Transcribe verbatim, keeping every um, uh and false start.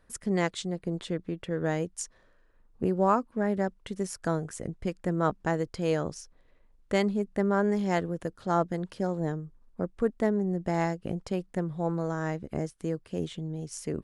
connection of contributor writes, "We walk right up to the skunks and pick them up by the tails, then hit them on the head with a club and kill them, or put them in the bag and take them home alive as the occasion may suit."